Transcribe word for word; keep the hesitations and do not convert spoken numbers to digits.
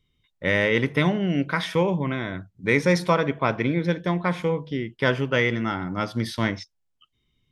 É, ele tem um cachorro, né? Desde a história de quadrinhos, ele tem um cachorro que, que ajuda ele na- nas missões.